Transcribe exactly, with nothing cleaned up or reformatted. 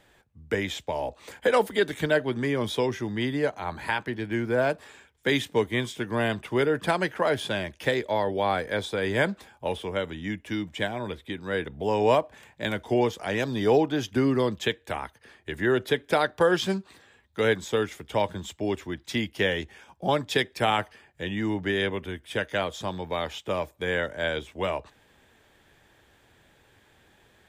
baseball. Hey, don't forget to connect with me on social media. I'm happy to do that. Facebook, Instagram, Twitter, Tommy Krysan, K R Y S A N. Also have a YouTube channel that's getting ready to blow up. And, of course, I am the oldest dude on TikTok. If you're a TikTok person, go ahead and search for Talking Sports with T K on TikTok, and you will be able to check out some of our stuff there as well.